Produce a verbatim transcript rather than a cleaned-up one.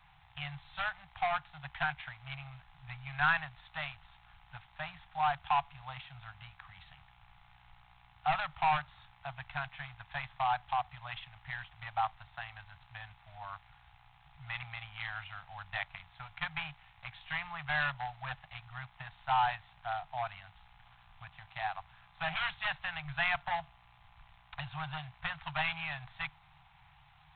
In certain parts of the country, meaning the United States, the phase fly populations are decreasing. Other parts of the country, the phase fly population appears to be about the same as it's been for many, many years or, or decades. So it could be extremely variable with a group this size uh, audience with your cattle. So here's just an example. This was in Pennsylvania in six